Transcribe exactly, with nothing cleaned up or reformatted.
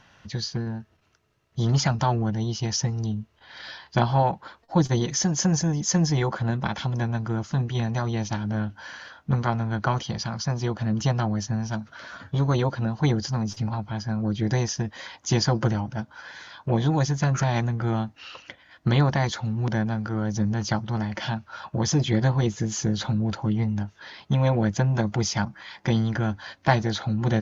就是影响到我的一些声音，然后或者也甚甚至甚至有可能把他们的那个粪便、尿液啥的弄到那个高铁上，甚至有可能溅到我身上。如果有可能会有这种情况发生，我绝对是接受不了的。我如果是站在那个没有带宠物的那个人的角度来看，我是绝对会支持宠物托运的，因为我真的不想跟一个带着宠物的